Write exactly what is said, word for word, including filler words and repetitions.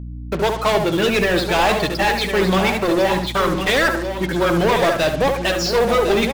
A book called The Millionaire's Guide to Tax-Free Money for Long-Term Care. You can learn more about that book at silver